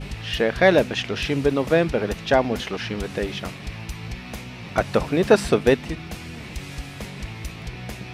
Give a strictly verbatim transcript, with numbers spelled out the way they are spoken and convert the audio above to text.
שהחלה ב-שלושים בנובמבר אלף תשע מאות שלושים ותשע. התוכנית הסובייטית